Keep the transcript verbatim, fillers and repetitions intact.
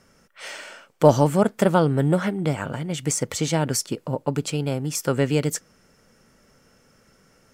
Pohovor trval mnohem déle, než by se při žádosti o obyčejné místo ve vědecké